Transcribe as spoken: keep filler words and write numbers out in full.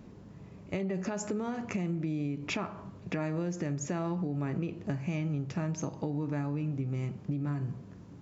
And the customer can be truck drivers themselves who might need a hand in times of overwhelming demand. demand.